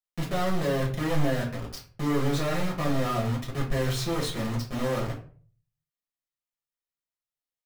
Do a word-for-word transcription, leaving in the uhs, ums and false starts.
He found there three Americans who were residing upon the island to prepare sealskins and oil.